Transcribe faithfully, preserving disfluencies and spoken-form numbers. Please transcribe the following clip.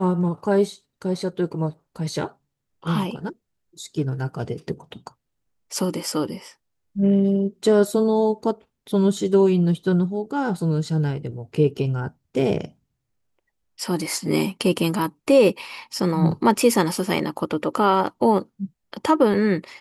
あ、まあ、会社、会社というか、まあ、会社なはい。のかな、組織の中でってことか。そうです、そうです。えー、じゃあ、そのか、その指導員の人の方が、その社内でも経験があって、そうですね。経験があって、その、うん、まあ、小さな些細なこととかを、多分、